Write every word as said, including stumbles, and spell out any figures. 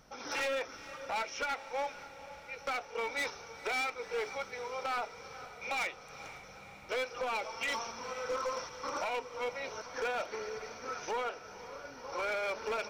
Așa cum i s-a promis de anul trecut din luna mai. Pentru activ au promis că vor uh, plăti